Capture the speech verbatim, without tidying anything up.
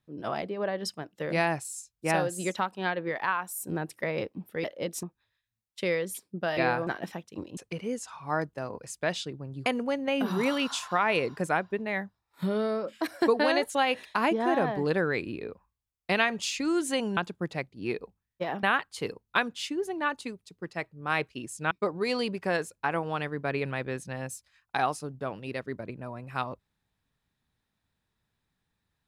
no idea what I just went through. Yes. Yes. So you're talking out of your ass, and that's great for you. It's cheers, but yeah. It's not affecting me. It is hard though, especially when you and when they really try it, because I've been there. But when it's like, I yeah. could obliterate you, and I'm choosing not to protect you. Yeah. Not to. I'm choosing not to to protect my peace. Not, but really because I don't want everybody in my business. I also don't need everybody knowing how